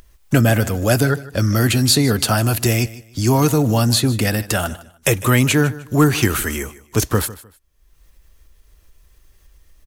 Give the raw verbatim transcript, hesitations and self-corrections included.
No matter the weather, emergency, or time of day, you're the ones who get it done. At Grainger, we're here for you with prof-